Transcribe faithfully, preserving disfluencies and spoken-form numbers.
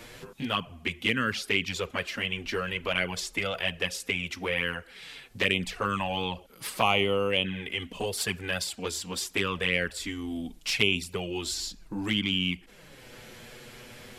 not beginner stages of my training journey, but I was still at that stage where that internal fire and impulsiveness was, was still there to chase those really